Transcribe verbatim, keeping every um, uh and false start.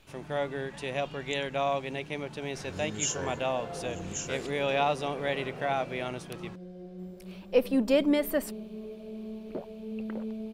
From Kroger to help her get her dog, and they came up to me and said, thank you for my dog. So it really, I was ready to cry, to be honest with you. If you did miss this